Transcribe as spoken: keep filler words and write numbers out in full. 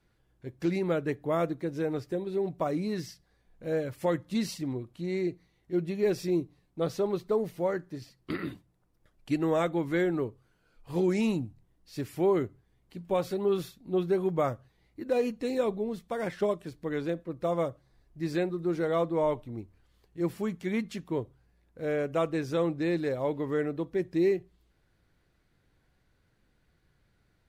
clima adequado. Quer dizer, nós temos um país é, fortíssimo, que eu diria assim, nós somos tão fortes que não há governo ruim, se for, que possa nos, nos derrubar. E daí tem alguns para-choques, por exemplo, eu estava dizendo do Geraldo Alckmin. Eu fui crítico eh, da adesão dele ao governo do P T.